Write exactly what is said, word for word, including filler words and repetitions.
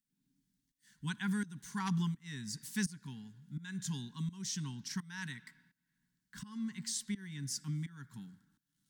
Whatever the problem is, physical, mental, emotional, traumatic, come experience a miracle